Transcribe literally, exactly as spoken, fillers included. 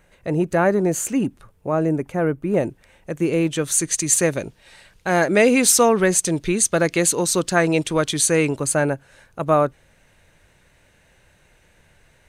and he died in his sleep while in the Caribbean at the age of sixty-seven. Uh, may his soul rest in peace, but I guess also tying into what you're saying, Nkosana, about